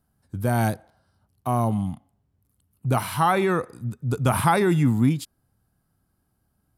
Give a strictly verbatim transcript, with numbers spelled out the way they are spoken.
that um, the higher the, the higher you reach,